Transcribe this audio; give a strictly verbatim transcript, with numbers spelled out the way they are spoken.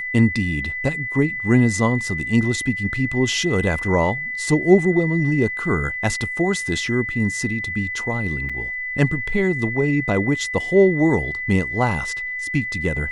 Indeed, that great renaissance of the English-speaking peoples should, after all, so overwhelmingly occur as to force this European city to be trilingual and prepare the way by which the whole world may at last speak together